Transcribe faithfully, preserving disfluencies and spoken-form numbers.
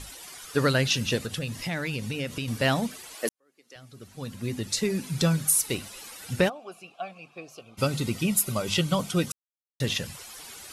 The relationship between Parry and Mia Ben Bell has broken down to the point where the two don't speak. Bell was the only person who voted against the motion not to accept the petition.